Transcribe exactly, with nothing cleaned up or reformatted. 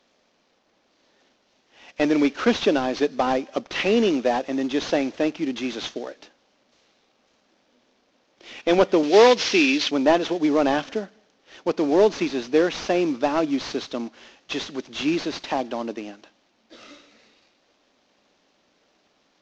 And then we Christianize it by obtaining that and then just saying thank you to Jesus for it. And what the world sees when that is what we run after, what the world sees is their same value system just with Jesus tagged onto the end.